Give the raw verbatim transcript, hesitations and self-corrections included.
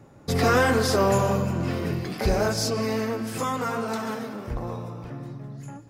Kind of song, got some in from our line.